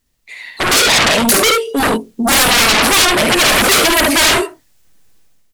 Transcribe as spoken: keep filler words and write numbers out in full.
Không biết bạn có biết giờ này là không để cái này nó không?